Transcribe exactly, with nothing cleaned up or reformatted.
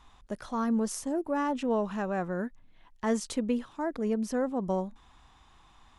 The climb was so gradual, however, as to be hardly observable.